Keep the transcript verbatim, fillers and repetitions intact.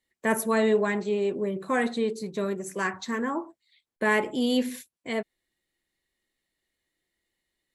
That's why we want you, we encourage you to join the Slack channel. But if